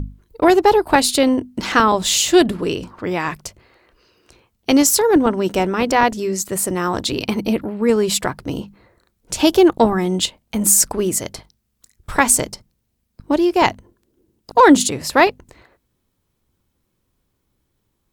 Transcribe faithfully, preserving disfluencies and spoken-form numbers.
Or the better question, how should we react? In his sermon one weekend, my dad used this analogy, and it really struck me. Take an orange and squeeze it. Press it. What do you get? Orange juice, right?